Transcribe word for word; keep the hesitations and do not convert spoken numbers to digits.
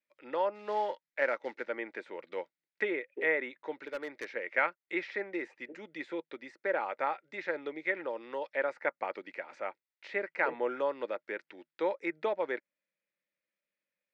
nonno era completamente sordo, te eri completamente cieca e scendesti giù di sotto disperata dicendomi che il nonno era scappato di casa. Cercammo il nonno dappertutto e dopo aver